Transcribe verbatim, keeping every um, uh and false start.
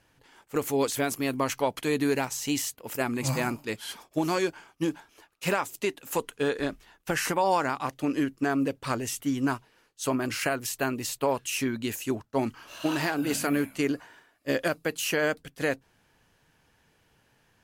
för att få svensk medborgarskap, då är du rasist och främlingsfientlig. Hon har ju nu kraftigt fått äh, försvara att hon utnämnde Palestina som en självständig stat tjugo fjorton. Hon hänvisar nu till äh, öppet köp,